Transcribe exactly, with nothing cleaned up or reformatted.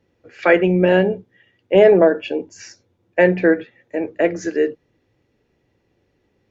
Fighting men and merchants entered and exited.